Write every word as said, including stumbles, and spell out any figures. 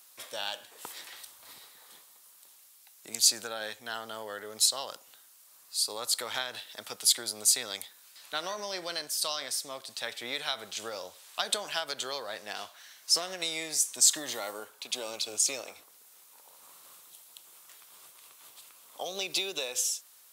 like that, you can see that I now know where to install it. So let's go ahead and put the screws in the ceiling. Now normally when installing a smoke detector, you'd have a drill. I don't have a drill right now, so I'm going to use the screwdriver to drill into the ceiling. Only do this